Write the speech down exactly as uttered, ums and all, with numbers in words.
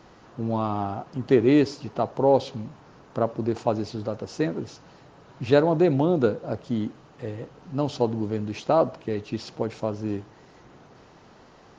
um interesse de estar próximo para poder fazer esses data centers, gera uma demanda aqui, é, não só do governo do estado, porque a I T I S pode fazer